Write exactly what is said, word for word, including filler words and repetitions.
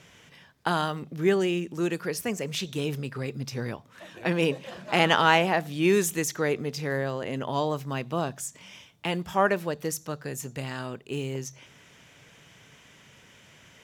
um, really ludicrous things. I mean, she gave me great material. I mean, and I have used this great material in all of my books. And part of what this book is about is